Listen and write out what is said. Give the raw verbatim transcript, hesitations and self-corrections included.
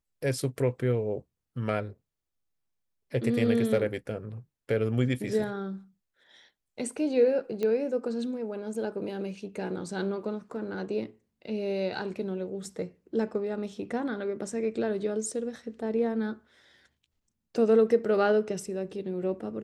es su propio mal el que tiene que estar Mm, evitando, pero es muy difícil. ya. Es que yo, yo he oído cosas muy buenas de la comida mexicana, o sea, no conozco a nadie eh, al que no le guste la comida mexicana. Lo que pasa es que, claro, yo al ser vegetariana, todo lo que he probado que ha sido aquí en Europa,